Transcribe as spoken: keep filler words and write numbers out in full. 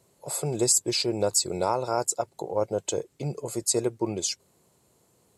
Offen lesbische Nationalratsabgeordnete inoffizielle Bundessprache.